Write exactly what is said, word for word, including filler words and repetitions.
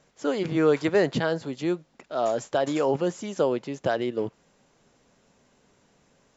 So if you were given a chance would you uh study overseas or would you study lo~